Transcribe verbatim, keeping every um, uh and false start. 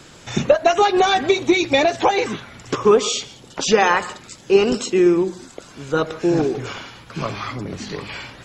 That, that's like nine feet deep, man. That's crazy. Push Jack into the pool. Come on, let me see.